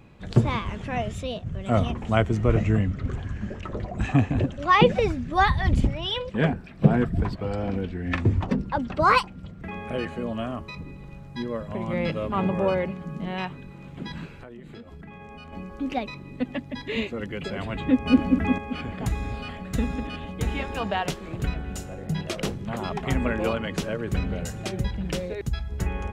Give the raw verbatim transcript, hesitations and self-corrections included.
What's that? I'm trying to see it, but I oh, can't. Life is but a dream. Life is but a dream? Yeah, life is but a dream. A butt? How do you feel now? You are Pretty on great. the board. On the board, yeah. How do you feel? Good. Is that a good sandwich? You can't feel bad if you're eating peanut butter and jelly. Nah, peanut butter and jelly makes everything better. Everything great.